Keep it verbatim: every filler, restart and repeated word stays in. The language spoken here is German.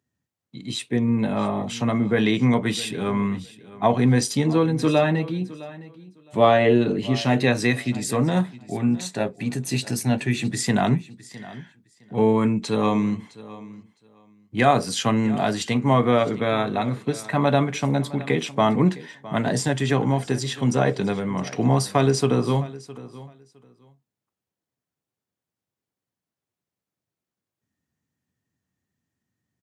Ich bin äh, schon am Überlegen, ob ich ähm, auch investieren soll in Solarenergie, weil hier scheint ja sehr viel die Sonne und da bietet sich das natürlich ein bisschen an. Und ähm, ja, es ist schon, also ich denke mal, über, über lange Frist kann man damit schon ganz gut Geld sparen. Und man ist natürlich auch immer auf der sicheren Seite, ne, wenn mal Stromausfall ist oder so.